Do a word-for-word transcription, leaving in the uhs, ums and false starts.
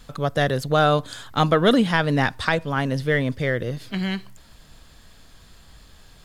talk about that as well. Um, but really having that pipeline is very imperative. Mm-hmm.